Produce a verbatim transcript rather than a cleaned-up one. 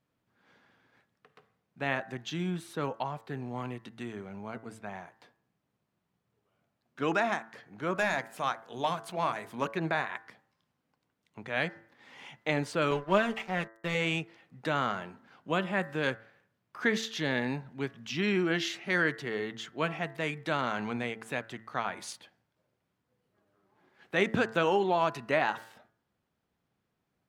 that the Jews so often wanted to do. And what was that? Go back. Go back. It's like Lot's wife looking back. Okay? And so what had they done? What had the Christian with Jewish heritage, what had they done when they accepted Christ? They put the old law to death.